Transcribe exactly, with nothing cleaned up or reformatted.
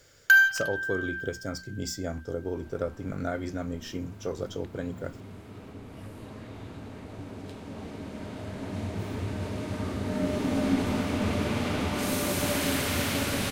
sa otvorili kresťanským misiám, ktoré boli teda tým najvýznamnejším, čo začalo prenikať.